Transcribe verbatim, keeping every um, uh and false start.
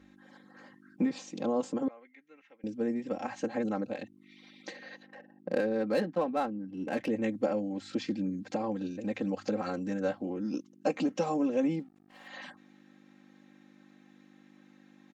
نفسي أنا أصلًا باحب العربيات جدًا، فبالنسبة لي دي تبقى أحسن حاجة إن أنا أعملها يعني. آآ بعيدًا طبعًا بقى عن الأكل هناك بقى والسوشي ال بتاعهم اللي هناك المختلف عن عندنا ده، والأكل بتاعهم الغريب.